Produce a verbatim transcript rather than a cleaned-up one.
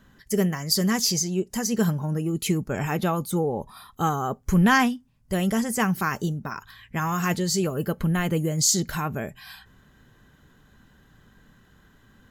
这个男生他其实他是一个很红的 YouTuber， 他叫做呃 Punai， 对，应该是这样发音吧。然后他就是有一个 Punai 的原式 cover。